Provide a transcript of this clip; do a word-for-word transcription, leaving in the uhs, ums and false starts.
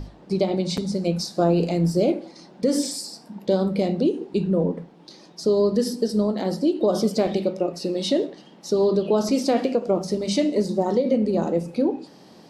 the dimensions in x, y and z, this term can be ignored. So this is known as the quasi-static approximation. So the quasi-static approximation is valid in the R F Q